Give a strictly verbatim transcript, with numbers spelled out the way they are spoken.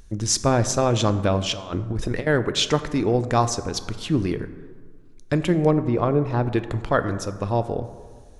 The spy saw Jean Valjean with an air which struck the old gossip as peculiar, entering one of the uninhabited compartments of the hovel.